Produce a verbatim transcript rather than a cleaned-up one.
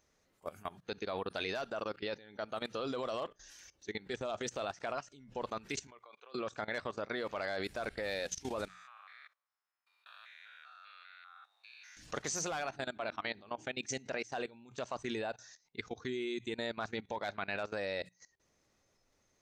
Pues una auténtica brutalidad. Dardo que ya tiene un encantamiento del devorador. Así que empieza la fiesta de las cargas. Importantísimo el control de los cangrejos de río para evitar que suba de... Porque esa es la gracia del emparejamiento, ¿no? Fénix entra y sale con mucha facilidad y Huji tiene más bien pocas maneras de,